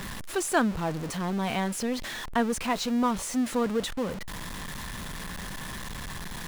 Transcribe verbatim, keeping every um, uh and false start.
For some part of the time, I answered, I was catching moths in Fordwitch Wood.